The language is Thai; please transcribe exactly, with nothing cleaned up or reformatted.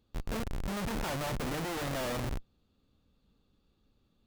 นี่ที่ขายนอนผมไม่ดียังไง